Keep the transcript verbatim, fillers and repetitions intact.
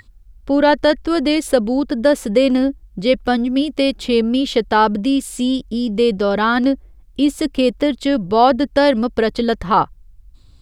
पुरातत्व दे सबूत दसदे न जे पंजमीं ते छेमीं शताब्दी सी ई दे दौरान इस खेतर च बौद्ध धर्म प्रचलत हा।